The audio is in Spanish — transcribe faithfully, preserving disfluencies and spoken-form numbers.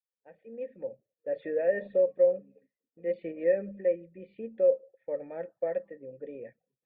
Asimismo, la ciudad de Sopron decidió en plebiscito formar parte de Hungría.